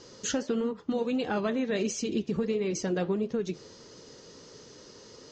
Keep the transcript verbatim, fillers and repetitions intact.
شصت و نه معاون اول رئیس اتحاد نویسندگان تاجیک